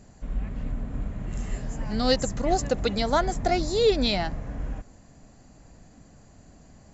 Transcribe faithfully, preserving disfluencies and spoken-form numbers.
но это просто подняла настроение